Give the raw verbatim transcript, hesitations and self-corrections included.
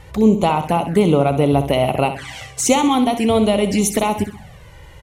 puntata dell'Ora della Terra. Siamo andati in onda registrati